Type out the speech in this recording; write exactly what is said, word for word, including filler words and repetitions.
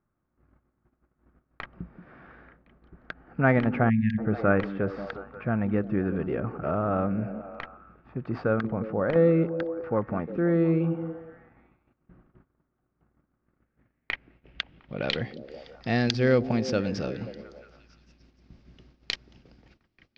I'm not going to try and get it precise, just trying to get through the video. Um, fifty-seven point four eight, four point three, whatever, and zero point seven seven.